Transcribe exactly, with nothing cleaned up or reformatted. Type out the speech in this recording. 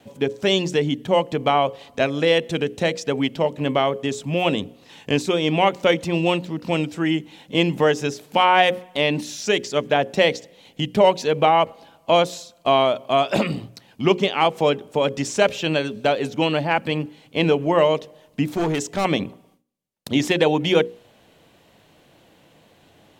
the things that he talked about that led to the text that we're talking about this morning. And so in Mark thirteen, one through twenty-three, in verses five and six of that text, he talks about us uh, uh, looking out for, for a deception that, that is going to happen in the world before his coming. He said there will be a